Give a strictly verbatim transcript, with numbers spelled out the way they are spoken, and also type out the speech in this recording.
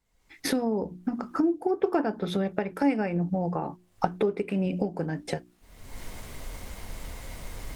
そう、なんか観光とかだとそうやっぱり海外の方が圧倒的に多くなっちゃっ